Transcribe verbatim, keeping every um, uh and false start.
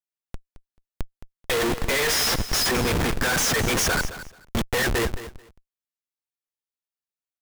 El es significa ceniza y ede